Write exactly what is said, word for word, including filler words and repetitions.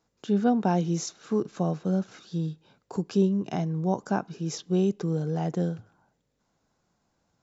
driven by his food for love he cooking and worked up his way to the ladder